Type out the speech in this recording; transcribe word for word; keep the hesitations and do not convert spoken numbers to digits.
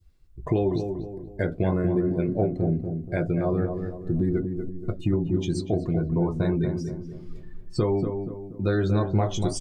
closed at one ending and open at another, to be the, a tube which is open at both endings. So there is not much to